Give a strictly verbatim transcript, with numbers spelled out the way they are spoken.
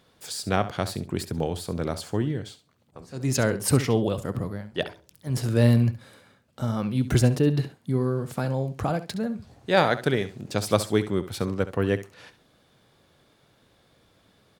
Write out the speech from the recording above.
Snap has increased the most in the last four years. So these are social welfare programs? Yeah. And so then um, you presented your final product to them? Yeah, actually, just last week we presented the project.